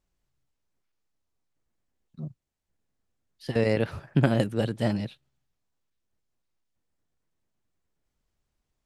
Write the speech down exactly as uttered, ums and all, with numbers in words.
Severo, no, Edward Jenner.